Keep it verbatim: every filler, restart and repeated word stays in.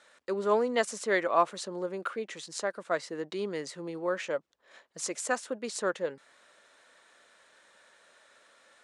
It was only necessary to offer some living creatures in sacrifice to the demons whom he worshipped, and success would be certain.